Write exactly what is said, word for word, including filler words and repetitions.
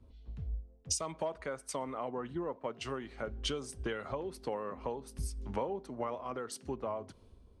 Some podcasts on our Europod jury had just their host or hosts vote, while others put out